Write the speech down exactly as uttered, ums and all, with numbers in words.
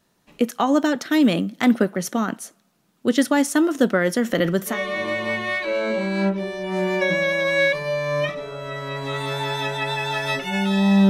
It's all about timing and quick response, which is why some of the birds are fitted with sound.